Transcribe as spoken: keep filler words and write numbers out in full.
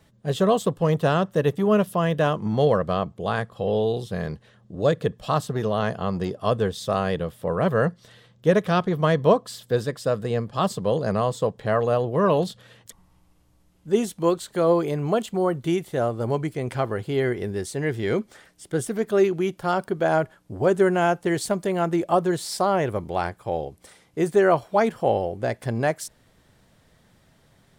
I should also point out that if you want to find out more about black holes and what could possibly lie on the other side of forever, get a copy of my books, Physics of the Impossible and also Parallel Worlds. These books go in much more detail than what we can cover here in this interview. Specifically, we talk about whether or not there's something on the other side of a black hole. Is there a white hole that connects